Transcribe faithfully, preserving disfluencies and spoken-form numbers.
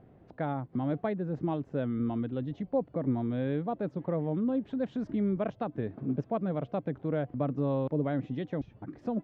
Mamy pajdę ze smalcem, mamy dla dzieci popcorn, mamy watę cukrową, no i przede wszystkim warsztaty, bezpłatne warsztaty, które bardzo podobają się dzieciom. Są